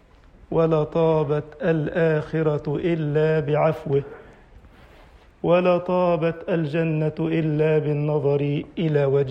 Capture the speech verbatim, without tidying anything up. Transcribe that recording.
ولا طابت الآخرة إلا بعفوه، ولا طابت الجنة إلا بالنظر إلى وجهه.